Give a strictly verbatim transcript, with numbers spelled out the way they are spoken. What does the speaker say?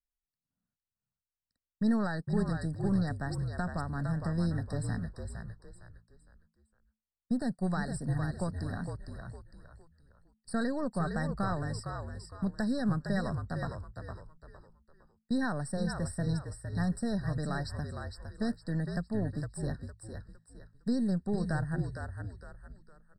Minulla oli kuitenkin kunnia päästä tapaamaan häntä viime kesänä. Miten kuvailisin hänen kotiaan? Se oli ulkoapäin kaunis, mutta hieman pelottava. Pihalla seistessäni näin tsehovilaista, pettynyttä puupitsiä, villin puutarhan